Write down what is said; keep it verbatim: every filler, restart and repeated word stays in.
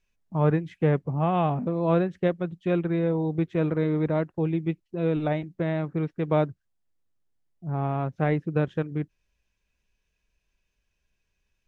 Orange cap, हाँ orange cap में तो चल रही है, वो भी चल रही है, विराट कोहली भी लाइन पे है, फिर उसके बाद हाँ साई सुदर्शन भी।